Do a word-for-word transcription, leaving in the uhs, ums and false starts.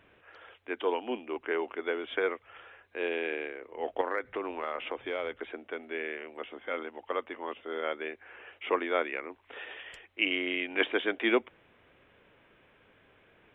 de todo o mundo, que é o que debe ser eh, o correcto nunha sociedade que se entende unha sociedade democrática, unha sociedade solidaria, non? E neste sentido